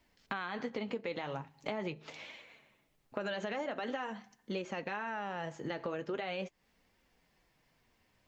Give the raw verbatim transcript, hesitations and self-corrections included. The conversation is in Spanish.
Ah, antes tenés que pelarla. Es así. Cuando la sacás de la palta, le sacás la cobertura esa